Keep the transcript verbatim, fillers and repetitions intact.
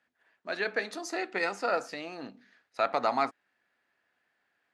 Mas de repente, não sei, pensa assim, sabe, pra dar uma